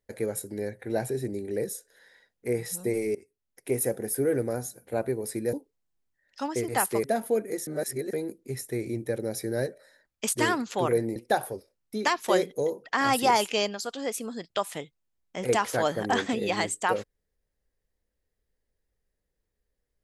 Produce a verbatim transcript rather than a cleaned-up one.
que vas a tener clases en inglés, Ujú. este, que se apresure lo más rápido posible. ¿Cómo es el Este, TOEFL? TOEFL es más que el examen, este, internacional de tu Stanford. rendimiento. TOEFL, TOEFL. T O, Ah, así ya, el es. que nosotros decimos el TOEFL. El TOEFL. Exactamente, Ya, el TOEFL. Staff.